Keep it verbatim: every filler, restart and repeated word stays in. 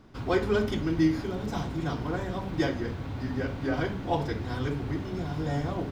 ไว้ธุรกิจมันดีขึ้นแล้วจ่ายทีหลังก็ได้ครับอย่าอย่าอย่าอย่าให้ออกจากงานเลยผมไม่มีงานแล้ว